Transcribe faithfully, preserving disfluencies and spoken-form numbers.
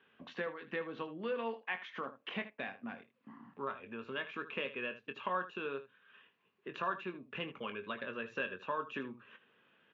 there there was a little extra kick that night. Right, there was an extra kick, and it's it's hard to it's hard to pinpoint it. Like as I said, it's hard to